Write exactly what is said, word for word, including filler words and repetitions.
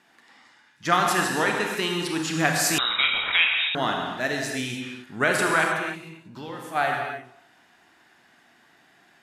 John says, write the things which you have seen. One, that is the resurrected, glorified